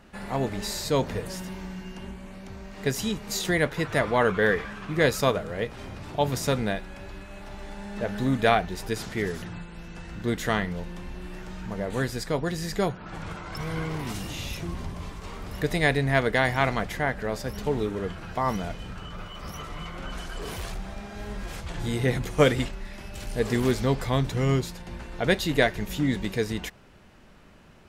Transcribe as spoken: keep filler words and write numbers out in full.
I will be so pissed. Because he straight up hit that water barrier. You guys saw that, right? All of a sudden that that blue dot just disappeared. Blue triangle. Oh my god, where does this go? Where does this go? Holy shoot. Good thing I didn't have a guy hot on my track, or else I totally would have bombed that. Yeah, buddy. That dude was no contest. I bet you got confused because he...